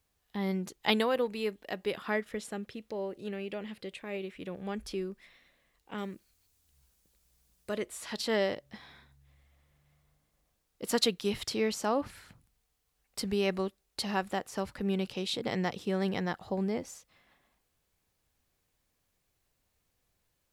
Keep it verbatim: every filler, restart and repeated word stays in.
And I know it'll be a, a bit hard for some people. You know, you don't have to try it if you don't want to. Um, but it's such a, it's such a gift to yourself to be able to have that self-communication and that healing and that wholeness.